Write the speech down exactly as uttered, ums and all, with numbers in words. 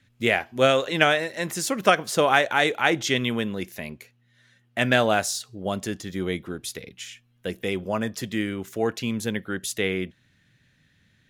Yeah, well, you know, and, and to sort of talk, so I, I, I genuinely think M L S wanted to do a group stage. Like they wanted to do four teams in a group stage.